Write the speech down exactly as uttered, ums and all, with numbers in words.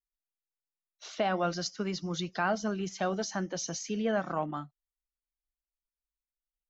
Féu els estudis musicals al Liceu de Santa Cecília de Roma.